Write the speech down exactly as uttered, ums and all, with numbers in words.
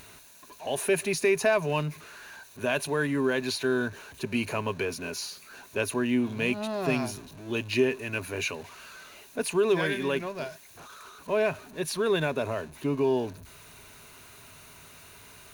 All fifty states have one. That's where you register to become a business. That's where you make ah. things legit and official. That's really yeah, where you like. I didn't know that. Oh yeah, it's really not that hard. Google